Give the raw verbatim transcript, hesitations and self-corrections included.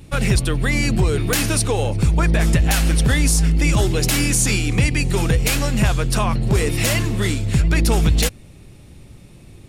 But history would raise the score. Way back to Athens, Greece, the old West D C. Maybe go to England, have a talk with Henry. Beethoven.